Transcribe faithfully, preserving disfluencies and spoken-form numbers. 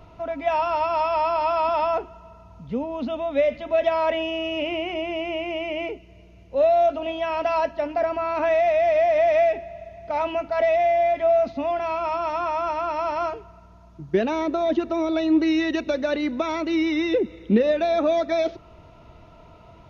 ਤੁਰ ਗਿਆ ਯੂਸਫ ਵਿੱਚ ਬਾਜ਼ਾਰੀ ਉਹ ਦੁਨੀਆ ਦਾ ਚੰਦਰਮਾ ਹੈ ਕੰਮ ਕਰੇ ਜੋ ਸੋਹਣਾ ਬਿਨਾ ਦੋਸ਼ ਤੋਂ ਲੈਂਦੀ ਇੱਜ਼ਤ ਗਰੀਬਾਂ ਦੀ ਨੇੜੇ ਹੋ ਕੇ